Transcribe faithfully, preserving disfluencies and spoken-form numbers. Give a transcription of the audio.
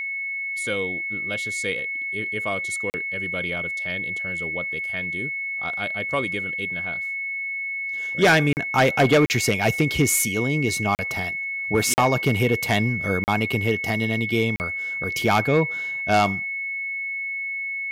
So let's just say if, if I were to score everybody out of ten in terms of what they can do, I, I'd probably give him eight and a half. Right? Yeah, I mean, I, I get what you're saying. I think his ceiling is not a ten. Where Salah can hit a ten, or Mane can hit a ten in any game, or or Thiago. Um,